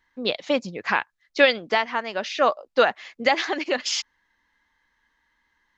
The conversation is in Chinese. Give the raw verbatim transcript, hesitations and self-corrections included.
免费进去看，就是你在他那个售，对，你在他那个